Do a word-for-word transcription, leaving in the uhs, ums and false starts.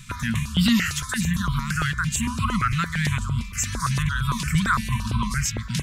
같아요. 이제 축제 즐기러 갑니다. 일단 친구를 만나기로 해가지고 친구 만나기로 해서 교대 앞으로 가도록 하겠습니다.